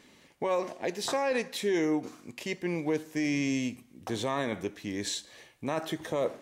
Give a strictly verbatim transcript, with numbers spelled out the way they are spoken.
Well, I decided to, keeping with the design of the piece, not to cut